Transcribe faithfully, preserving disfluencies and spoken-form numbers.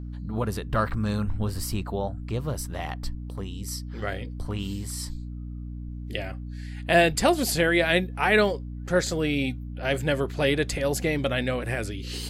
what is it? Dark Moon was a sequel. Give us that, please. Right. Please. Yeah. And Tales of Vesperia, I I don't personally. I've never played a Tales game, but I know it has a